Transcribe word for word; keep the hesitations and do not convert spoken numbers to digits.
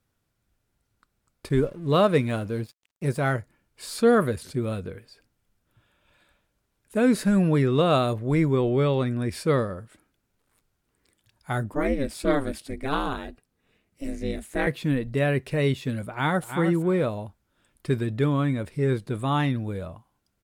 to loving others is our service to others. Those whom we love, we will willingly serve. Our greatest service to God is the affectionate dedication of our free will to the doing of His divine will.